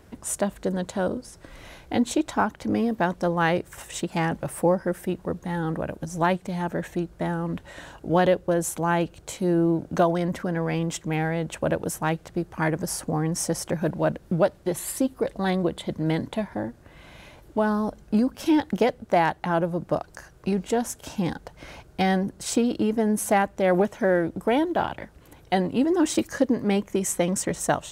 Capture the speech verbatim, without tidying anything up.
stuffed in the toes. And she talked to me about the life she had before her feet were bound, what it was like to have her feet bound, what it was like to go into an arranged marriage, what it was like to be part of a sworn sisterhood, what, what this secret language had meant to her. Well, you can't get that out of a book. You just can't. And she even sat there with her granddaughter. And even though she couldn't make these things herself,